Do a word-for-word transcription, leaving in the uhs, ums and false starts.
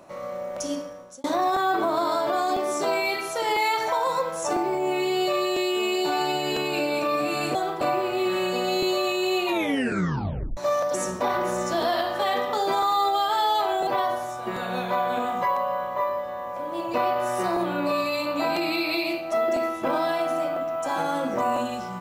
Die Dämmer und sieht sich und sieht. Das Fenster wird blauer Wasser. Minutes und Minuten und die Freude singt allein.